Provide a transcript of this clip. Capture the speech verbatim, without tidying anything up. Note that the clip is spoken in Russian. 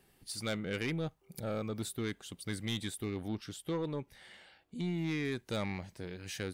знамя Рима над историей, собственно, изменить историю в лучшую сторону. И там это решают